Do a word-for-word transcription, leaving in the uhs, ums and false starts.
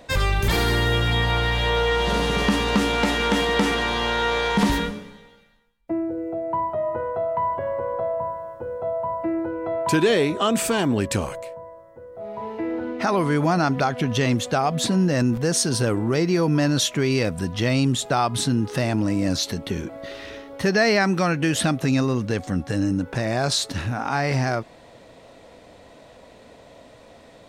Today on Family Talk. Hello, everyone. I'm Doctor James Dobson, and this is a radio ministry of the James Dobson Family Institute. Today, I'm going to do something a little different than in the past. I have